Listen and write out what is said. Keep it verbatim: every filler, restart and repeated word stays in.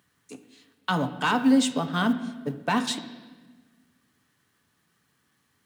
اما قبلش با هم به بخشی